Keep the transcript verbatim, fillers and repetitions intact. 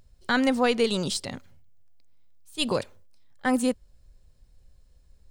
Am nevoie de liniște. Sigur, anxietatea